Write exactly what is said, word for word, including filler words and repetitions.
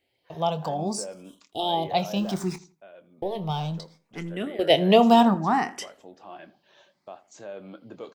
A lot of And goals. um, I And I I think if we left um, goal in my mind job just and over a know year that ago no to matter go into what, full time. But um, the book